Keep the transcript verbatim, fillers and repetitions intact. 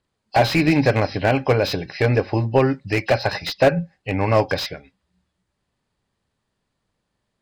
Ha sido internacional con la selección de fútbol de Kazajistán en una ocasión.